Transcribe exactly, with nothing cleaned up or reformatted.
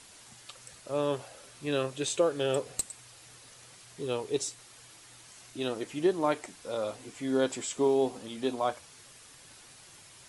uh, you know, just starting out, you know, it's, you know, if you didn't like, uh, if you were at your school and you didn't like